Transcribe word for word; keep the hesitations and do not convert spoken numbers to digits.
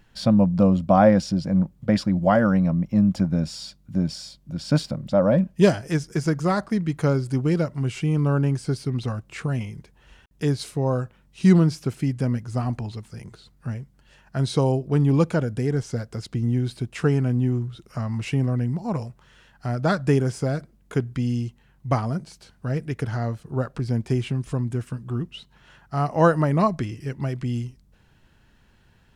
some of those biases and basically wiring them into this this the system. Is that right? Yeah, it's it's exactly because the way that machine learning systems are trained is for humans to feed them examples of things, right? And so when you look at a data set that's being used to train a new uh, machine learning model, uh, that data set could be balanced, right? It could have representation from different groups, uh, or it might not be. It might be